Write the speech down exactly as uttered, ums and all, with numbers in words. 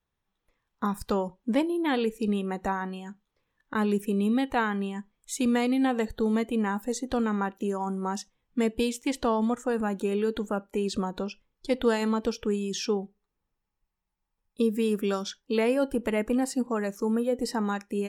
Αυτό δεν είναι αληθινή μετάνοια. Αληθινή μετάνοια σημαίνει να δεχτούμε την άφεση των αμαρτιών μας με πίστη στο όμορφο Ευαγγέλιο του βαπτίσματος και του αίματος του Ιησού. Η βίβλος λέει ότι πρέπει να συγχωρεθούμε για τις αμαρτίες